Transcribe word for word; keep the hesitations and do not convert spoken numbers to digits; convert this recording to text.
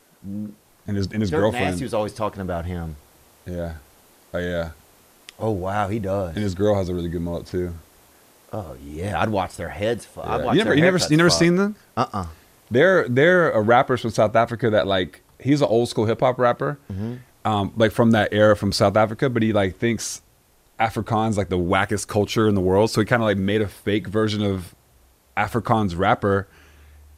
And his and his Dirk girlfriend. Nasty was always talking about him. Yeah. Oh yeah. Oh wow, he does. And his girl has a really good mullet too. Oh yeah, I'd watch their heads. Yeah. I'd watch you never, their you never, you never seen them? Uh uh. They're they're a rappers from South Africa that like he's an old school hip hop rapper, mm-hmm. um, like from that era from South Africa, but he like thinks Afrikaans like the wackest culture in the world, so he kind of like made a fake version of Afrikaans rapper.